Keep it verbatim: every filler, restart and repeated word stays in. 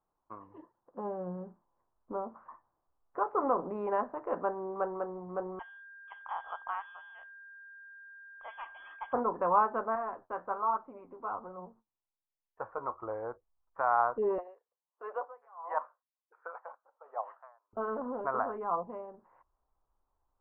อืมเออเนาะก็สนุกดีนะถ้าเกิดมันมันมันมันสนุกแต่ว่าจะน่าจะจะรอดชีวิตหรือเปล่าไม่รู้จะสนุกหรือจะคือหรือจะสยองเครียดสยองแทนเออนั่นแหละจะสยองแทน